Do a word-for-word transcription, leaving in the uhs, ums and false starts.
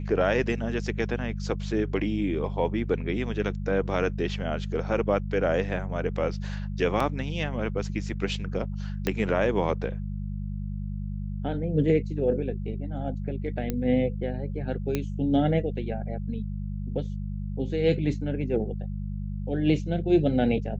एक राय देना, जैसे कहते हैं ना, एक सबसे बड़ी हॉबी बन गई है मुझे लगता है भारत देश में आजकल। हर बात पे राय है हमारे पास, जवाब नहीं है हमारे पास किसी प्रश्न का, लेकिन राय बहुत है। हाँ नहीं, मुझे एक चीज और भी लगती है कि ना आजकल के टाइम में क्या है कि हर कोई सुनाने को तैयार है अपनी, बस उसे एक लिसनर की जरूरत है, और लिसनर कोई बनना नहीं चाहता।